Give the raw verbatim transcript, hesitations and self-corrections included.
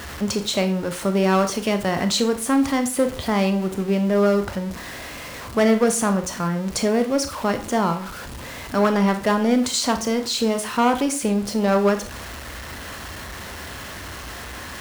antechamber for the hour together, and she would sometimes sit playing with the window open when it was summertime, till it was quite dark. And when I have gone in to shut it, she has hardly seemed to know what